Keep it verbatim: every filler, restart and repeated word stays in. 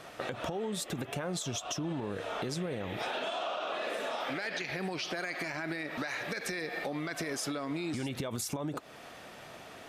Opposed to the cancer's tumor, Israel. Unity of Islamic